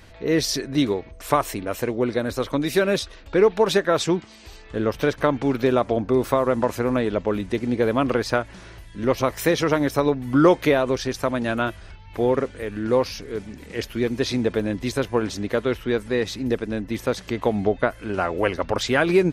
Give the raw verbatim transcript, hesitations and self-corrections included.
Es, digo, fácil hacer huelga en estas condiciones, pero por si acaso, en los tres campus de la Pompeu Fabra en Barcelona y en la Politécnica de Manresa, los accesos han estado bloqueados esta mañana por eh, los eh, estudiantes independentistas, por el sindicato de estudiantes independentistas que convoca la huelga. Por si alguien